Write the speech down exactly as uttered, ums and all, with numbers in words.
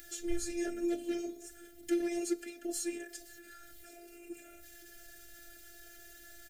This museum in the Louvre, billions of people see it.